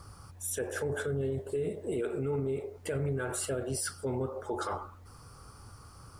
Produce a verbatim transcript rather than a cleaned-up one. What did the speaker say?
Cette fonctionnalité est nommée Terminal Service Remote Program.